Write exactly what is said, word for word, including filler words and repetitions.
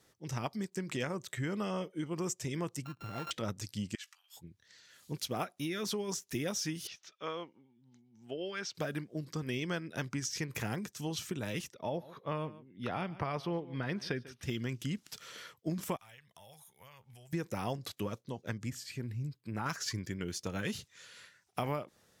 und habe mit dem Gerhard Körner über das Thema Digitalstrategie gesprochen. Und zwar eher so aus der Sicht, äh, wo es bei dem Unternehmen ein bisschen krankt, wo es vielleicht auch äh, ja ein paar so Mindset-Themen gibt und vor allem auch, äh, wo wir da und dort noch ein bisschen hinten nach sind in Österreich. Aber